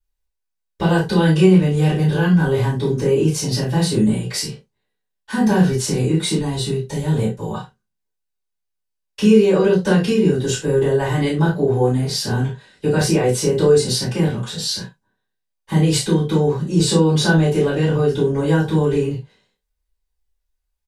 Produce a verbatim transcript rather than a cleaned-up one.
Palattuaan Genevenjärven rannalle hän tuntee itsensä väsyneeksi. Hän tarvitsee yksinäisyyttä ja lepoa. Kirje odottaa kirjoituspöydällä hänen makuuhuoneessaan, joka sijaitsee toisessa kerroksessa. Hän istuutuu isoon sametilla verhoiltuun nojatuoliin